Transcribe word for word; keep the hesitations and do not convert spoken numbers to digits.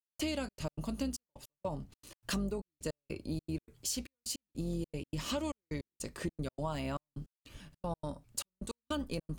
디테일하게 다룬 컨텐츠가 없어서 감독이 이제 이 십이월 십이일에 이 하루를 이제 그린 영화예요. 그래서 전두환이라는